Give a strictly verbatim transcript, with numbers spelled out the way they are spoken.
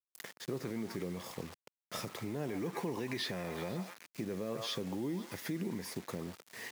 שלא תבין אותי לא נכון. חתונה ללא כל רגש האהבה היא דבר שגוי, אפילו מסוכן.